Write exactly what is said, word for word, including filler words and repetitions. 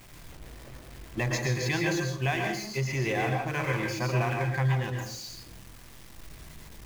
La extensión de sus playas es ideal para realizar largas caminatas.